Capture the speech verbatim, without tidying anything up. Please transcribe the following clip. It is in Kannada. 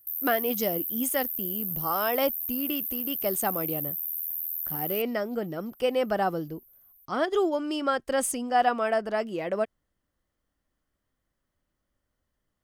ಮ್ಯಾನೇಜರ್ ಈ ಸರ್ತಿ ಭಾಳೇ ತೀಡಿ-ತೀಡಿ ಕೆಲ್ಸಾ ಮಾಡ್ಯಾನ, ಖರೇ ನಂಗ್ ನಂಬ್ಕೆನೇ ಬರಾವಲ್ದು. ಆದ್ರೂ ಒಮ್ಮಿ ಮಾತ್ರ ಸಿಂಗಾರ ಮಾಡದ್ರಾಗ್ ಯಡವಟ್.